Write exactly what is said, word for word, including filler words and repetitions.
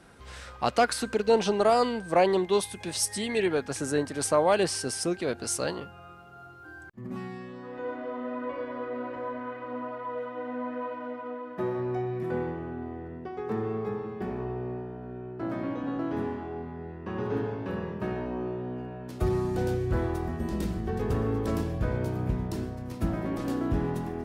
А так, Super Dungeon Run в раннем доступе в Steam, ребят, если заинтересовались, все ссылки в описании.